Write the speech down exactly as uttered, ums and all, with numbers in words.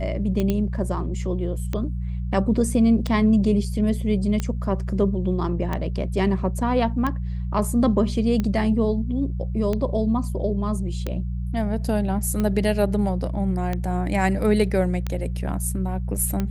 e, bir deneyim kazanmış oluyorsun. Ya bu da senin kendini geliştirme sürecine çok katkıda bulunan bir hareket. Yani hata yapmak aslında başarıya giden yolun yolda olmazsa olmaz bir şey. Evet öyle aslında birer adım o da onlar da. Yani öyle görmek gerekiyor aslında haklısın.